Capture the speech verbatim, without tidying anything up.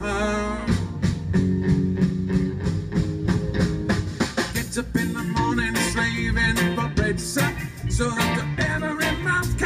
Gets up in the morning slaving for bread, so that the